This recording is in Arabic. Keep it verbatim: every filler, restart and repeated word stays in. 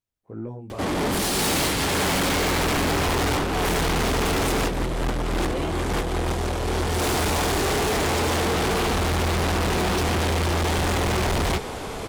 كلهم بقى.